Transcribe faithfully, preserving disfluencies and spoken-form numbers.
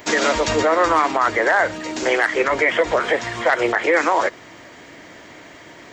Que nosotros cruzados no vamos a quedar. Me imagino que eso, pues, o sea, me imagino no.